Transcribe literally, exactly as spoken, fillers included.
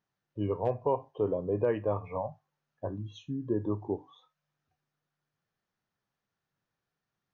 Il remporte la médaille d'argent à l'issue des deux courses.